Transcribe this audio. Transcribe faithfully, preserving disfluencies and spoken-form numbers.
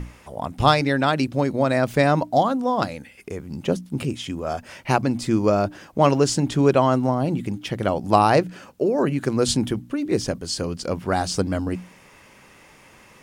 On Pioneer ninety point one F M, online. If, just in case you uh, happen to uh, want to listen to it online, you can check it out live, or you can listen to previous episodes of Wrestling Memory.